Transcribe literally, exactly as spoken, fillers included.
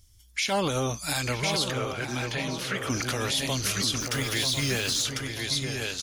Charlot and Orozco had maintained frequent correspondence in previous years.